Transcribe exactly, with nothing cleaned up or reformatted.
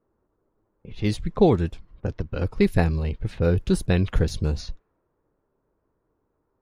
It is recorded that the Berkeley family preferred to spend Christmas.